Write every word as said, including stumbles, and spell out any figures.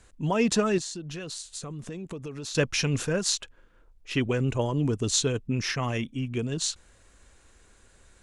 "Might I suggest something for the reception fest?" she went on with a certain shy eagerness.